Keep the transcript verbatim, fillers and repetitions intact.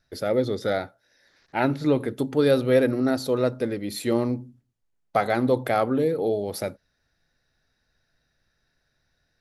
¿sabes? O sea, antes lo que tú podías ver en una sola televisión pagando cable o, o sea,